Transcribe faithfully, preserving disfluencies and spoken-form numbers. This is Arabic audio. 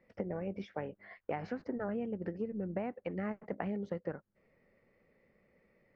شفت النوعيه دي شويه، يعني شفت النوعيه اللي بتغير من باب انها تبقى هي المسيطره.